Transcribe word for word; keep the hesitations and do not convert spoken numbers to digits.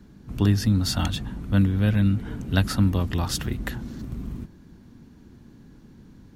Pleasing massage when we were in Luxembourg last week.